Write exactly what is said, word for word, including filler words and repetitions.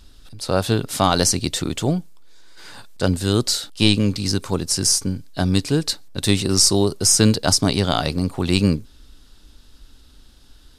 im Zweifel fahrlässige Tötung. Dann wird gegen diese Polizisten ermittelt. Natürlich ist es so, es sind erstmal ihre eigenen Kollegen.